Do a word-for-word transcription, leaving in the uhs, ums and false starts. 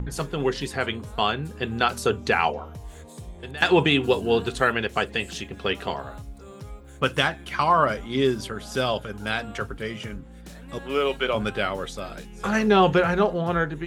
something where she's having fun and not so dour. And that will be what will determine if I think she can play Kara. But that Kara is herself, and that interpretation a little bit on the dour side. So. I know, but I don't want her to be.